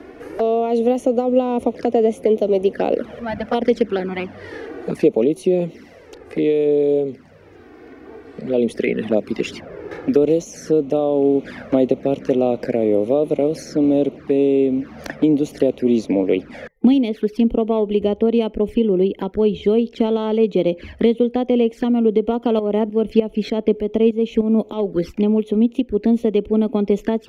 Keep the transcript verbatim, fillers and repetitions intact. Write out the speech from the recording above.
Aș vrea să dau la facultatea de asistentă medicală. Mai departe, ce planuri ai? Fie poliție, fie la limbi străine, la Pitești. Doresc să dau mai departe la Craiova, vreau să merg pe industria turismului. Mâine susțin proba obligatorie a profilului, apoi joi cea la alegere. Rezultatele examenului de bacalaureat vor fi afișate pe treizeci și unu august, nemulțumiții putând să depună contestații